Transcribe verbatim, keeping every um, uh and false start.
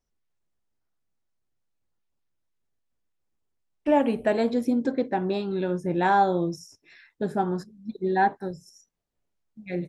Claro, Italia yo siento que también los helados, los famosos gelatos,